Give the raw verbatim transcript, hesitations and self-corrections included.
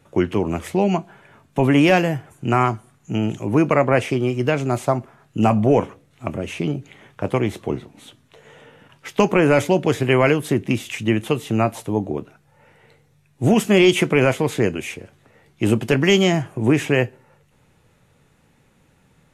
культурных слома повлияли на выбор обращений и даже на сам набор обращений, который использовался. Что произошло после революции тысяча девятьсот семнадцатого года? В устной речи произошло следующее. Из употребления вышли